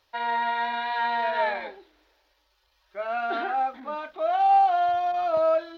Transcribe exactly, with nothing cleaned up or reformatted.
Kak Matul